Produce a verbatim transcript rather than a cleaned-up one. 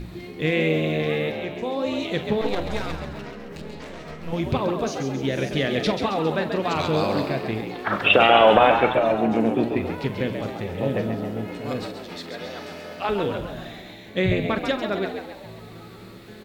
E, e, poi, e poi abbiamo noi Paolo Passioni di R T L. Ciao Paolo, ben trovato anche a te. Ciao Marco, ciao, buongiorno a tutti. Che bel battello. Allora, eh, partiamo da questo.